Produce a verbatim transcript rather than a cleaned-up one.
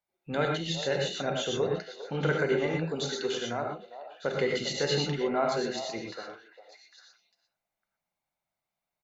No existeix en absolut un requeriment constitucional perquè existeixin tribunals de districte.